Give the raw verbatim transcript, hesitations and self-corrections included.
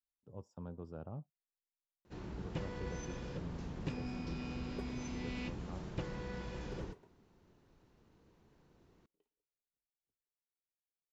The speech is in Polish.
od samego zera.